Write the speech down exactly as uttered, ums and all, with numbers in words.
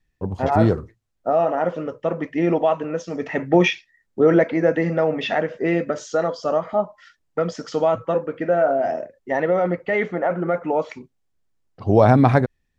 ضرب انا عارف. خطير. اه انا عارف ان الطرب تقيل وبعض الناس ما بتحبوش، ويقول لك ايه ده دهنه ومش عارف ايه، بس انا بصراحه بمسك صباع الطرب كده، يعني ببقى متكيف من قبل ما اكله اصلا. هو اهم حاجه